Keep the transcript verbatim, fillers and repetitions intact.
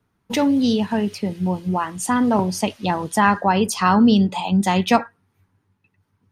我鐘意去屯門環山路食油炸鬼炒麵艇仔粥